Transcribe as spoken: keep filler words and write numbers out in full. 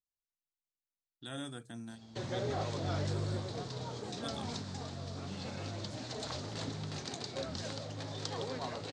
لا لا، ده كان بطل.